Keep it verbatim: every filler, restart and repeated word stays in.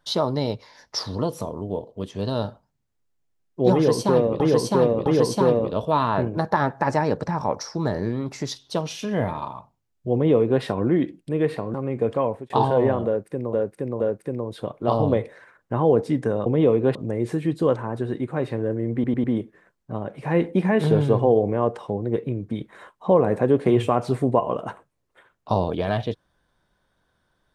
校内除了走路，我觉得要我们是下雨，有个，我们要是有个，下雨，要是下雨的话，嗯，那大大家也不太好出门去教室啊。我们有一个小绿，那个小像那个高尔夫球车一样的哦电动的电动的电动车，然后哦每，然后我记得我们有一个每一次去坐它就是一块钱人民币币币，呃，一开一开始的时候嗯我们要投那个硬币，后来它就可以嗯刷支付宝了。哦，原来是